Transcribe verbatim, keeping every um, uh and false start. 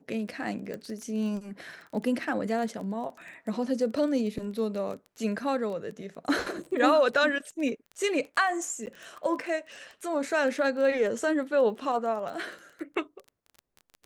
给你看一个，最近我给你看我家的小猫，然后它就砰的一声坐到紧靠着我的地方，然后我当时心里心里暗喜，OK，这么帅的帅哥也算是被我泡到了。